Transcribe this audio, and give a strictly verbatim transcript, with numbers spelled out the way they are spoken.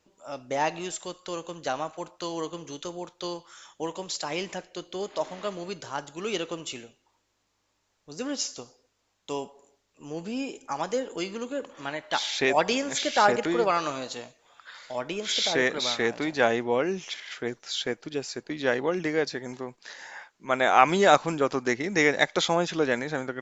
Bag use করতো, ওরকম জামা পরতো, ওরকম জুতো পরতো, ওরকম স্টাইল থাকতো। তো তখনকার মুভির ধাঁচগুলো এরকম ছিল, বুঝতে পেরেছিস তো? তো মুভি আমাদের ওইগুলোকে মানে সে অডিয়েন্সকে সে টার্গেট তুই করে বানানো হয়েছে, অডিয়েন্সকে সে টার্গেট করে সে বানানো তুই হয়েছে। যাই বল, সে সে তুই যা- সে তুই যাই বল ঠিক আছে, কিন্তু মানে আমি এখন যত দেখি দেখে একটা সময় ছিল জানিস, আমি তোকে